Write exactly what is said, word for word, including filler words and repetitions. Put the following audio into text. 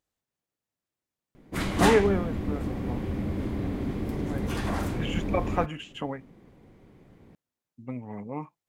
Oui, oui, oui. C'est juste la traduction, oui. Donc voilà.